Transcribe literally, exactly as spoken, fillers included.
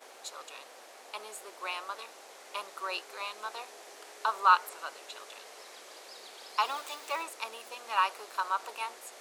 children and is the grandmother and great-grandmother of lots of other children. I don't think there is anything that I could come up against